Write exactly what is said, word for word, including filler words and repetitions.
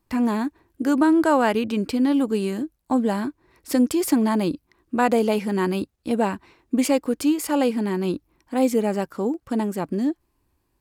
थाङा गोबां गावारि दिन्थिनो लुगैयो, अब्ला सोंथि सोंनानै, बादायलायहोनानै एबा बिसायख'थि सालायहोनानै रायजो राजाखौ फोनांजाबनो